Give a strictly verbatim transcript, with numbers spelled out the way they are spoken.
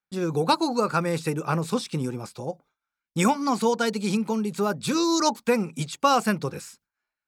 じゅうごカ国が加盟しているあの組織によりますと、日本の相対的貧困率は じゅうろくてんいちパーセント です。